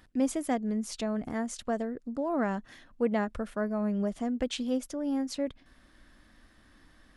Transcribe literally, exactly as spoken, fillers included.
Missus Edmonstone asked whether Laura would not prefer going with him, but she hastily answered,